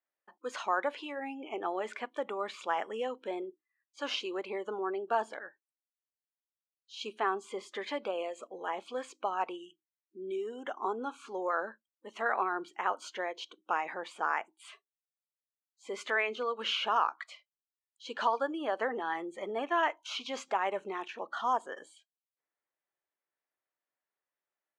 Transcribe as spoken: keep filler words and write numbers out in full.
was hard of hearing and always kept the door slightly open so she would hear the morning buzzer. She found Sister Tadea's lifeless body nude on the floor with her arms outstretched by her sides. Sister Angela was shocked. She called in the other nuns, and they thought she just died of natural causes.